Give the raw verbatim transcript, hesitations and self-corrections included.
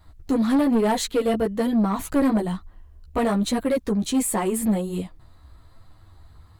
तुम्हाला निराश केल्याबद्दल माफ करा मला, पण आमच्याकडे तुमची साईज नाहीये.